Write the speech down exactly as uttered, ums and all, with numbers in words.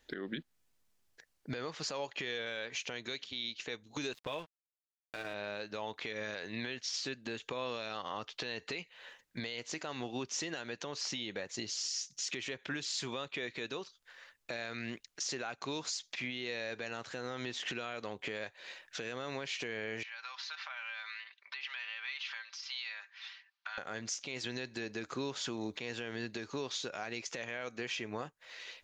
tes hobbies? Ben moi, il faut savoir que euh, je suis un gars qui, qui fait beaucoup de sport. Euh, donc, euh, une multitude de sports euh, en toute honnêteté. Mais, tu sais, comme routine, admettons, si, ben, tu sais, ce que je fais plus souvent que, que d'autres, euh, c'est la course, puis euh, ben, l'entraînement musculaire. Donc, euh, vraiment, moi, je j'adore ça faire. Euh, dès que je me réveille, je fais un petit. Euh, Un, un petit quinze minutes de, de course ou quinze vingt minutes de course à l'extérieur de chez moi.